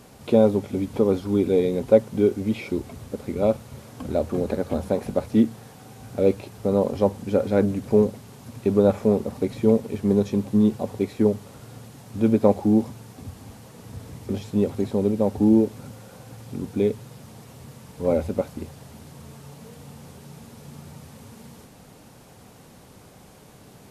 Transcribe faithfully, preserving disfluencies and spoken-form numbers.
quinze, donc la victoire va se jouer là, une attaque de huit chevaux, pas très grave. Là on peut monter à quatre-vingt-cinq, c'est parti. Avec maintenant j'arrête Dupont et Bonafont en protection, et je mets Nocentini en protection de Bettencourt. Nocentini en protection de Bettencourt, s'il vous plaît. Voilà, c'est parti.